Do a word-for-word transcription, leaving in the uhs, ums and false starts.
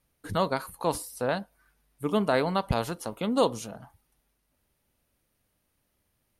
ich nogach w kostce wyglądają na plaży całkiem dobrze.